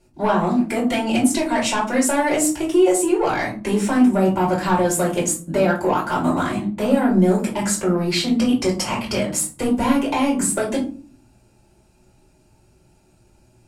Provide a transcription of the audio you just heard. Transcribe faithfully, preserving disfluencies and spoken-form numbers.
Well, good thing Instacart shoppers are as picky as you are. They find ripe avocados like it's their guac on the line. They are milk expiration date detectives. They bag eggs like the